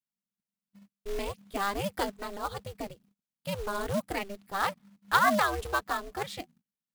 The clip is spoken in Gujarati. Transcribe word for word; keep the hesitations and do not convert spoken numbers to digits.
મેં ક્યારેય કલ્પના નહોતી કરી કે મારું ક્રેડિટ કાર્ડ આ લાઉન્જમાં કામ કરશે.